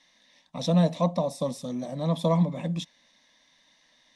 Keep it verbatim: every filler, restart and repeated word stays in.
عشان هيتحط على الصلصه، لان انا بصراحه ما بحبش